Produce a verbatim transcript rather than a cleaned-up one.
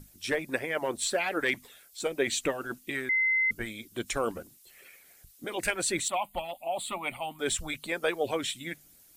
Jaden Ham on Saturday. Sunday's starter is to be determined. Middle Tennessee softball also at home this weekend. They will host U